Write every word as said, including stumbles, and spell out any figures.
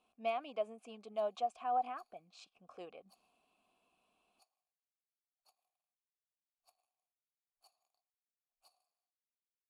Mammy doesn't seem to know just how it happened, she concluded.